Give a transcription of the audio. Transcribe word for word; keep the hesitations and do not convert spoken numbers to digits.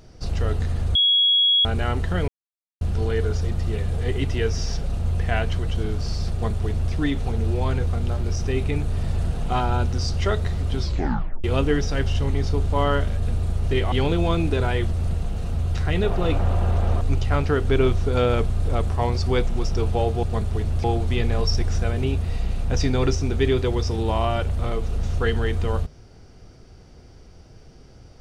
Truck. Uh, now I'm currently on the latest A T S patch, which is one point three point one if I'm not mistaken. Uh, this truck, just the others I've shown you so far, they are the only one that I kind of like encounter a bit of uh, uh, problems with was the Volvo one point oh V N L six seventy. As you noticed in the video, there was a lot of frame rate